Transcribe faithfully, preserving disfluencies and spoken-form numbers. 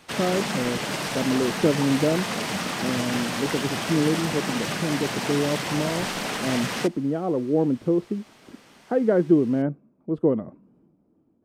Side, uh, got my little shoveling done. Um, looks like it's accumulating, hoping that Tim gets the day off tomorrow. Um, hoping y'all are warm and toasty. How you guys doing, man? What's going on?